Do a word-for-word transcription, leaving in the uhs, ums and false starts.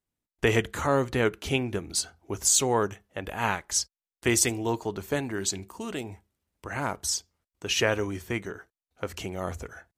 They had carved out kingdoms with sword and axe, facing local defenders including, perhaps, the shadowy figure of King Arthur.